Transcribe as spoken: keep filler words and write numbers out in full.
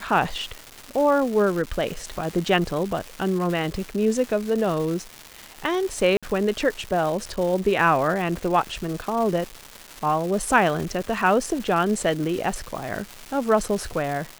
hushed, or were replaced by the gentle but unromantic music of the nose, and save when the church bells tolled the hour and the watchman called it, all was silent at the house of John Sedley, Esquire, of Russell Square,